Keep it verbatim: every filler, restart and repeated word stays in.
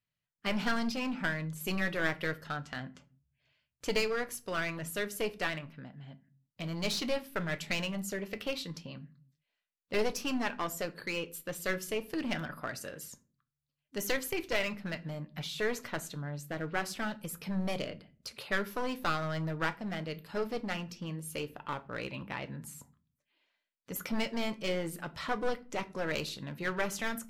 I'm Helen Jane Hearn, Senior Director of Content. Today we're exploring the Serve Safe Dining Commitment, an initiative from our training and certification team. They're the team that also creates the Serve Safe Food Handler courses. The Serve Safe Dining Commitment assures customers that a restaurant is committed to carefully following the recommended COVID nineteen safe operating guidance. This commitment is a public declaration of your restaurant's